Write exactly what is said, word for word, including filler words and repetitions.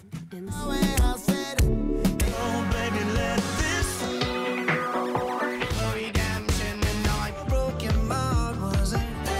in the oh, baby, let this redemption, and I broke your heart, was it?